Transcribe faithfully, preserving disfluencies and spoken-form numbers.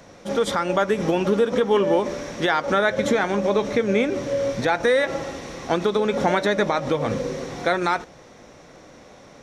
তো সাংবাদিক বন্ধুদেরকে বলবো যে আপনারা কিছু এমন পদক্ষেপ নিন যাতে অন্তত উনি ক্ষমা চাইতে বাধ্য হন, কারণ না